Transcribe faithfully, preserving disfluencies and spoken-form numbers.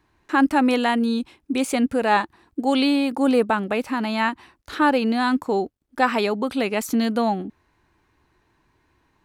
हान्था-मेलानि बेसेनफोरा गले-गले बांबाय थानाया थारैनो आंखौ गाहायाव बोख्लायगासिनो दं।